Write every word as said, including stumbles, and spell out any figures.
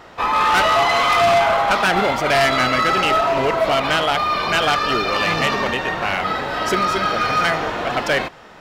ถ้าตามที่ผมแสดงมามันก็จะมีมูดความน่ารักน่ารักอยู่อะไรให้ทุกคนได้ติดตามซึ่งซึ่งผมค่อนข้างประทับใจ